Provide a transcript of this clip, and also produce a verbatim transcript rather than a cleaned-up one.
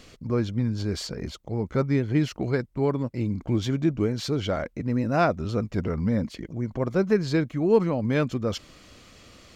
dois mil e dezesseis, colocando em risco o retorno, inclusive de doenças já eliminadas anteriormente. O importante é dizer que houve um aumento das